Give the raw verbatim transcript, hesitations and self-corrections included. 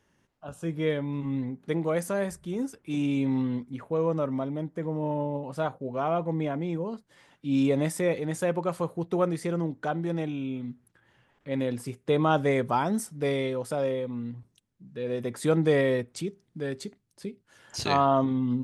Así que mm, tengo esas skins y, mm, y juego normalmente como, o sea, jugaba con mis amigos y en ese, en esa época fue justo cuando hicieron un cambio en el, en el sistema de bans, de, o sea, de, mm, de detección de cheat, de cheat, ¿sí? Sí.